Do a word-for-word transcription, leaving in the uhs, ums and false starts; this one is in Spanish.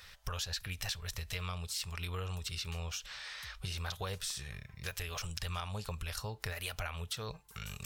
prosa escrita sobre este tema, muchísimos libros, muchísimos, muchísimas webs. Ya te digo, es un tema muy complejo, quedaría para mucho.